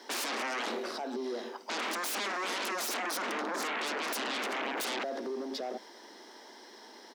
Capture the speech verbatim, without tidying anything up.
खाली है। तकरीबन चार